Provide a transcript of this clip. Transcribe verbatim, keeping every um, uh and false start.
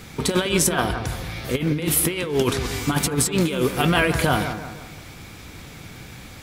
Laser in midfield, Matheussinho, America.